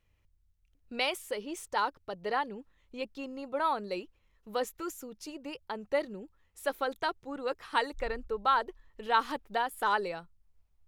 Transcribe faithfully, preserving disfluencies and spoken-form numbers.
ਮੈਂ ਸਹੀ ਸਟਾਕ ਪੱਧਰਾਂ ਨੂੰ ਯਕੀਨੀ ਬਣਾਉਣ ਲਈ ਵਸਤੂ ਸੂਚੀ ਦੇ ਅੰਤਰ ਨੂੰ ਸਫ਼ਲਤਾਪੂਰਵਕ ਹੱਲ ਕਰਨ ਤੋਂ ਬਾਅਦ ਰਾਹਤ ਦਾ ਸਾਹ ਲਿਆ।